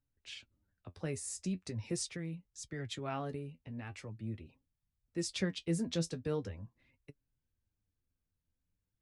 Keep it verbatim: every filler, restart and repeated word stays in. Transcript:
a place steeped in history, spirituality, and natural beauty. This church isn't just a building,